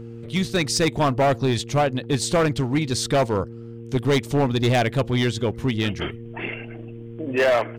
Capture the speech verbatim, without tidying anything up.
You think Saquon Barkley is trying is starting to rediscover the great form that he had a couple years ago pre-injury? Yeah,